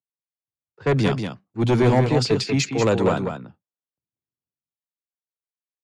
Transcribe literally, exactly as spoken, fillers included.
Très bien. Vous devez remplir cette fiche pour la douane.